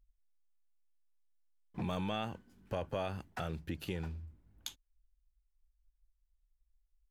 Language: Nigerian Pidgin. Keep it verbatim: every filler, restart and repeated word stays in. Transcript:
Mama, Papa, and Pikin.